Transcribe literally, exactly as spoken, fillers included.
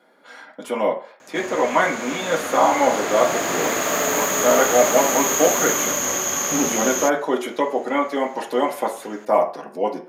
Znači ono, theater of mind nije samo zadatak, ja rekao, on, on pokreće. On je taj koji će to pokrenuti, on, pošto je on facilitator, voditelj.